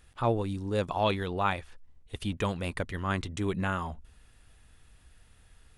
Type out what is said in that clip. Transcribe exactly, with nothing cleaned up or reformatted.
How will you live all your life if you don't make up your mind to do it now?